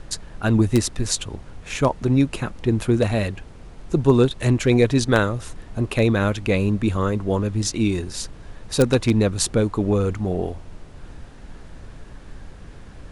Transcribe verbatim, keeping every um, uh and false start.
and with his pistol shot the new captain through the head, the bullet entering at his mouth and came out again behind one of his ears, so that he never spoke a word more.